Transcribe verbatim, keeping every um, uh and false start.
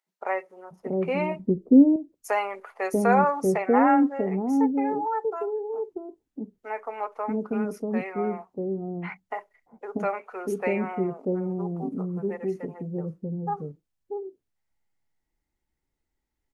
prédio não sei o quê, sem proteção, sem nada, isso aqui não é tudo. Não é como o Tom Cruise tem um... o Tom Cruise tem um, um duplo para fazer as cenas dele.